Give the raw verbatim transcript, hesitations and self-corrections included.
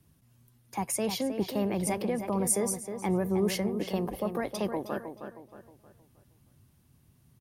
Taxation became executive bonuses, and revolution became corporate takeover.